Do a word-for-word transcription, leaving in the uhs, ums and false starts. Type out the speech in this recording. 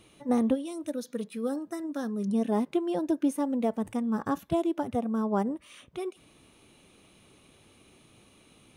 Nando yang terus berjuang tanpa menyerah demi untuk bisa mendapatkan maaf dari Pak Darmawan dan